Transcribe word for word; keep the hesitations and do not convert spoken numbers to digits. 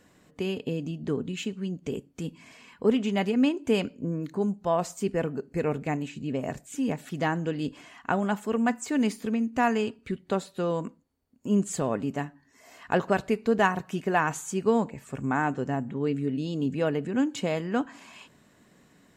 e di dodici quintetti, originariamente mh, composti per, per organici diversi, affidandoli a una formazione strumentale piuttosto insolita. Al quartetto d'archi classico, che è formato da due violini, viola e violoncello,